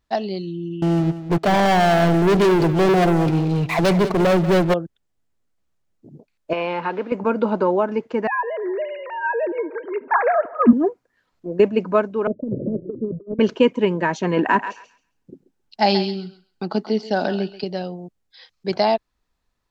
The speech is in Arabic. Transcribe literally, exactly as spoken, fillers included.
ال- بتاع الويدنج بلانر والحاجات دي كلها ازاي برضه؟ آه هجيب لك برضو، هدور لك كده وجيب لك برضو رقم الكاترينج عشان الاكل. اي، ما كنت لسه اقول لك كده. وبتاع